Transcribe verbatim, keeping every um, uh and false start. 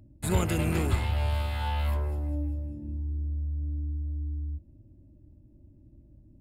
besoin de nous.